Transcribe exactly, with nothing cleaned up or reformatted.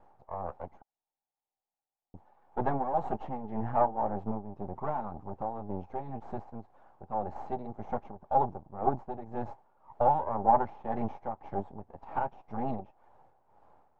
are a But then we're also changing how water is moving through the ground with all of these drainage systems, with all the city infrastructure, with all of the roads that exist. All our water shedding structures with attached drainage